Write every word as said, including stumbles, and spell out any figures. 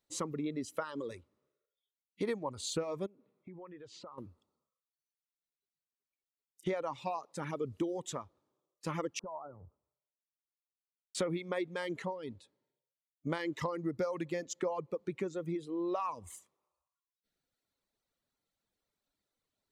somebody in his family. He didn't want a servant. He wanted a son. He had a heart to have a daughter, to have a child. So he made mankind. Mankind rebelled against God, but because of his love,